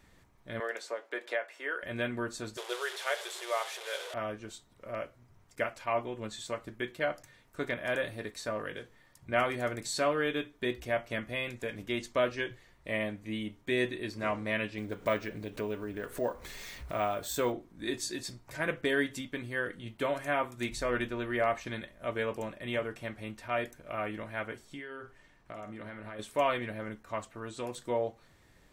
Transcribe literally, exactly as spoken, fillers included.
And we're going to select bid cap here, and then where it says delivery type, this new option that uh, just uh, got toggled once you selected bid cap, click on edit, hit accelerated. Now you have an accelerated bid cap campaign that negates budget, and the bid is now managing the budget and the delivery therefore. Uh, so it's it's kind of buried deep in here. You don't have the accelerated delivery option in, available in any other campaign type. Uh, you don't have it here. Um, you don't have it in highest volume. You don't have it in cost per results goal.